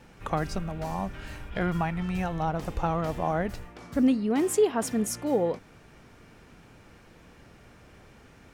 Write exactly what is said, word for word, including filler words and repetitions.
cards on the wall. It reminded me a lot of the power of art. From the U N C Hussman School,